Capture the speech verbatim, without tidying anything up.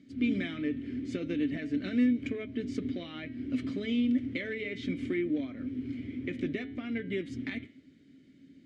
be mounted so that it has an uninterrupted supply of clean, aeration-free water. If the depth finder gives accurate